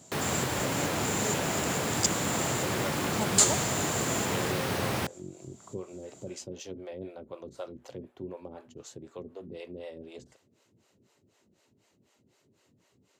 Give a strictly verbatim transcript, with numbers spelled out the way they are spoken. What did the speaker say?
Con il Paris Saint-Germain, quando sarà il trentuno maggio, se ricordo bene, riesco